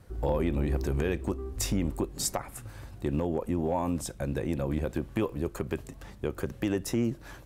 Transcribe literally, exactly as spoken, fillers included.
or you know, you have to have a very good team, good staff. They know what you want, and uh, you know, you have to build your, your credibility